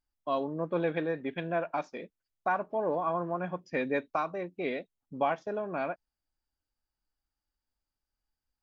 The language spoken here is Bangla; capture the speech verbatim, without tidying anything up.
আহ, উন্নত লেভেলের ডিফেন্ডার আছে, তারপরও আমার মনে হচ্ছে যে তাদেরকে বার্সেলোনার